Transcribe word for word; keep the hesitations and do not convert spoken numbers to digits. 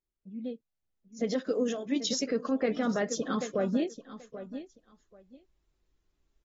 C'est-à-dire qu'aujourd'hui, tu sais que quand quelqu'un bâtit un foyer,